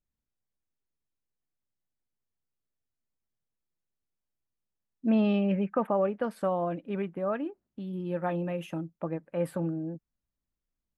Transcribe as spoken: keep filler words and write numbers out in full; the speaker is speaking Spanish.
Mis discos favoritos son Hybrid Theory y Reanimation, porque es un,